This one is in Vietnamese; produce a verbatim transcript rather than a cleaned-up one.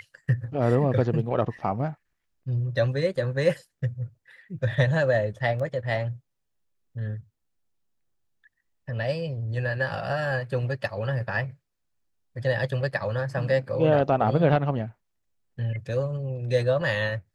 Ờ đúng rồi, coi chừng mình ngộ độc thực phẩm á. Ừ, trộm vía trộm vía. Nói về than quá trời than. Ừ. Thằng đấy như là nó ở chung với cậu nó thì phải, cái này ở chung với cậu nó xong cái kiểu đợt Ghê, toàn ở với người cũng thân không nhỉ? ừ, kiểu ghê gớm mà.